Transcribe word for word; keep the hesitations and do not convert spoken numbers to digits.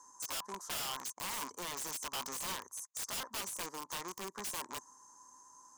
stuffing flowers, and irresistible desserts. Start by saving thirty-three percent with